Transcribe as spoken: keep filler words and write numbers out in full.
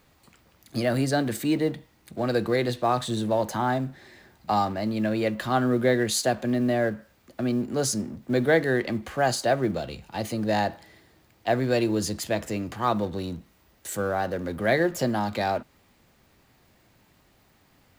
you know, he's undefeated, one of the greatest boxers of all time. Um, and, you know, he had Conor McGregor stepping in there. I mean, listen, McGregor impressed everybody. I think that everybody was expecting probably for either McGregor to knock out